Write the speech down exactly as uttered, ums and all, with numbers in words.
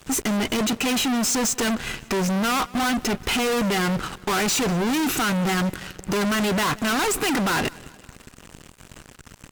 and the educational system does not want to pay them, or I should refund them, their money back. Now let's think about it.